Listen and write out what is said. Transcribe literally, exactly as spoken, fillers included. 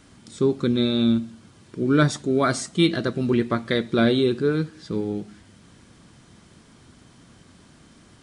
So kena ulas kuat sikit ataupun boleh pakai plier ke. So